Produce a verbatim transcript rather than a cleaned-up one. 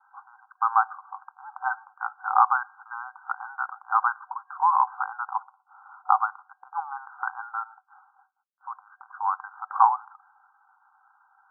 Und bei Microsoft intern die ganze Arbeitswelt verändert und die Arbeitskultur auch verändert, auch die Arbeitsbedingungen verändern, so die Stichworte Vertrauen.